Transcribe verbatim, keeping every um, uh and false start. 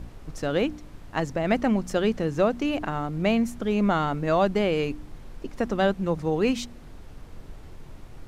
מוצרית. אז באמת המוצרית הזאת, המיינסטרים המאוד, היא קצת אומרת נובוריש,